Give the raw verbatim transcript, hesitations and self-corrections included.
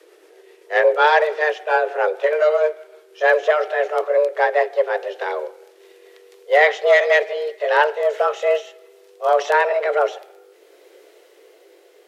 En varifestad fram tillögu sem Sjálfstæðisflokkurinn gat ekki fallist á. Ég sneri mér því til Alþýðuflokksins og Sameiningarflokksins.